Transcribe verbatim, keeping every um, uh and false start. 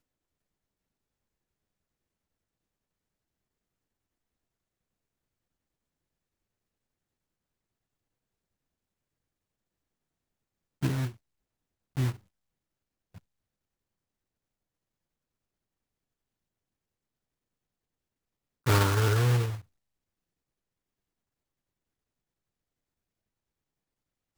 음, 음, 아,